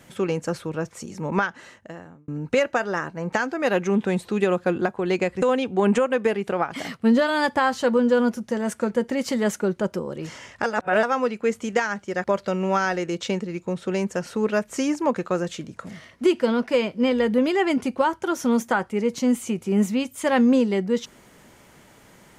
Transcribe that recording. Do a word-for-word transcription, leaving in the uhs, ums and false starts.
consulenza sul razzismo. Ma ehm, per parlarne intanto mi ha raggiunto in studio lo, la collega Cristoni. Buongiorno e ben ritrovata. Buongiorno Natascia, buongiorno a tutte le ascoltatrici e gli ascoltatori. Allora, parlavamo di questi dati, il rapporto annuale dei centri di consulenza sul razzismo. Che cosa ci dicono? Dicono che nel duemilaventiquattro sono stati recensiti in Svizzera milleduecento